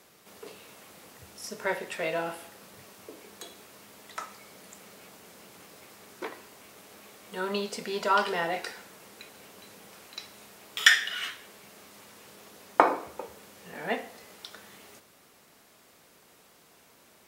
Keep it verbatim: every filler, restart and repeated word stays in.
It's the perfect trade-off. No need to be dogmatic. All right.